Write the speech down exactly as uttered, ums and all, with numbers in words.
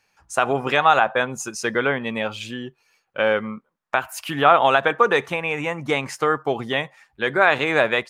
Ça vaut vraiment la peine. Ce, ce gars-là a une énergie euh, particulière. On ne l'appelle pas de Canadian Gangster pour rien. Le gars arrive avec